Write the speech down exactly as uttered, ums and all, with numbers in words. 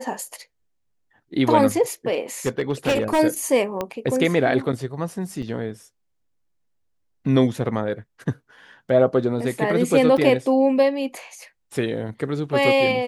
desastre. Y bueno, Entonces, ¿qué pues, te ¿qué gustaría hacer? consejo? ¿Qué Es que mira, el consejo? consejo más sencillo es no usar madera. Pero pues yo no Me sé, ¿qué está presupuesto diciendo que tienes? tumbe mi techo. Sí, ¿eh? ¿Qué presupuesto Pues tienes?